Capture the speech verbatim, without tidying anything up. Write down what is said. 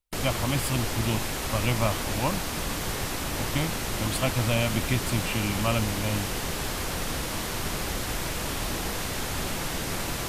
חמש עשרה נקודות ברבע האחרון, אוקיי? המשחק הזה היה בקצב של למעלה מ-מאה